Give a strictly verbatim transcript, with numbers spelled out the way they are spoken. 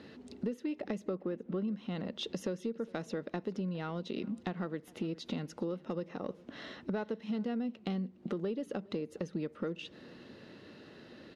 This week, I spoke with William Hanich, Associate Professor of Epidemiology at Harvard's T H Chan School of Public Health, about the pandemic and the latest updates as we approach